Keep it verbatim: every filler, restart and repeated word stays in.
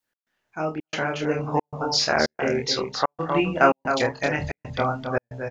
I'll be traveling home on Saturday, so probably I won't get anything done then.